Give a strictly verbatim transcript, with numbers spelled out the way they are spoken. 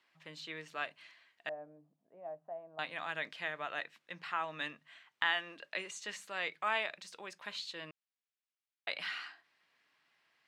And she was like, um, you know, saying like, you know, I don't care about like empowerment. And it's just like, I just always question, like,